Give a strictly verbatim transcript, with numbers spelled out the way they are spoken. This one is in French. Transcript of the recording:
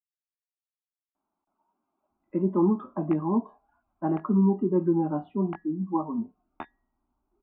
Elle est en outre adhérente à la communauté d'agglomération du Pays voironnais.